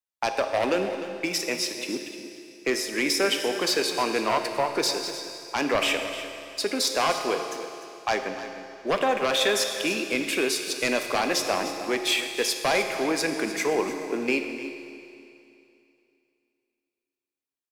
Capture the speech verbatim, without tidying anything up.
At the Olin Peace Institute, his research focuses on the North Caucasus and Russia. So to start with, Ivan, what are Russia's key interests in Afghanistan, which, despite who is in control, will need